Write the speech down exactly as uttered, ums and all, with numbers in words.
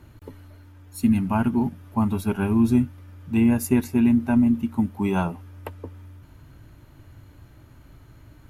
Sin embargo, cuando se reduce, debe hacerse lentamente y con cuidado.